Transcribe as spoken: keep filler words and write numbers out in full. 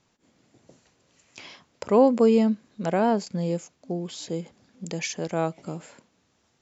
пробуем разные вкусы дошираков